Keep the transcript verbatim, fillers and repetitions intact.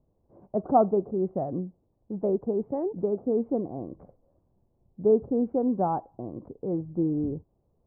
It's called Vacation. Vacation? Vacation Incorporated. Vacation dot inc is the